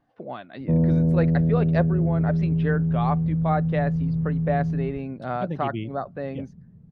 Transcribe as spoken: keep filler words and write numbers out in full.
one, because it's like I feel like everyone. I've seen Jared Goff do podcasts. He's pretty fascinating, uh, talking about things. Yeah.